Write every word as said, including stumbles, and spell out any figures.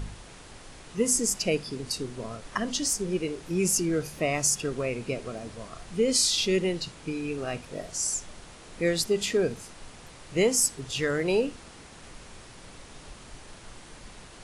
This is taking too long. I just need an easier, faster way to get what I want. This shouldn't be like this. Here's the truth. This journey